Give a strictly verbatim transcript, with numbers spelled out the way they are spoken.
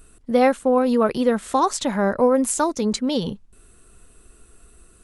Therefore, you are either false to her or insulting to me.